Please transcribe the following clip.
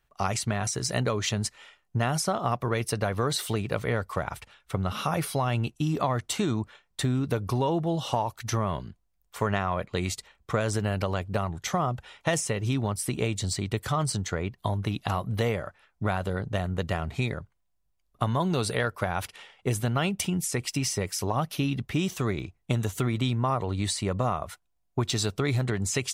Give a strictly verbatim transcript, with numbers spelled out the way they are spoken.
ice masses, and oceans, NASA operates a diverse fleet of aircraft, from the high-flying E R two to the Global Hawk drone. For now, at least, President-elect Donald Trump has said he wants the agency to concentrate on the out there rather than the down here. Among those aircraft is the nineteen sixty-six Lockheed P three in the three D model you see above, which is a three hundred sixty